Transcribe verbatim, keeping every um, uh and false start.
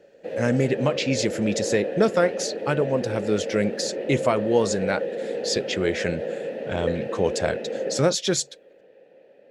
And I made it much easier for me to say, no, thanks, I don't want to have those drinks if I was in that situation um, caught out. So that's just